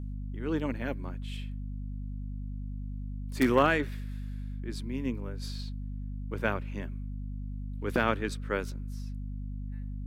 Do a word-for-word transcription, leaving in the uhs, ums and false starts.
you really don't have much. See, life is meaningless without Him, without His presence.